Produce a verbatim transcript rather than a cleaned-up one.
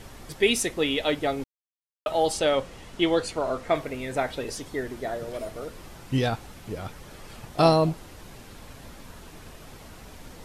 He's basically a young... Also, he works for our company and is actually a security guy or whatever. Yeah, yeah. Um...